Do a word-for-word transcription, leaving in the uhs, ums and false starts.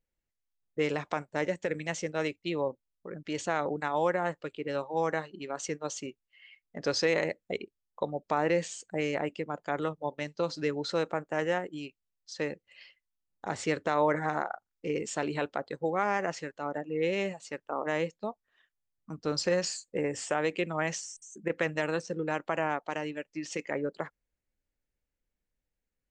de las pantallas termina siendo adictivo. Porque empieza una hora, después quiere dos horas y va siendo así. Entonces, eh, hay- como padres, eh, hay que marcar los momentos de uso de pantalla y se- a cierta hora eh, salís al patio a jugar, a cierta hora lees, a cierta hora esto. Entonces, eh, sabe que no es depender del celular para, para divertirse, que hay otras